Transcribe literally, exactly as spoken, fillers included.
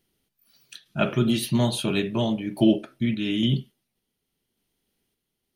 (Applaudissements sur les bancs du groupe U D I).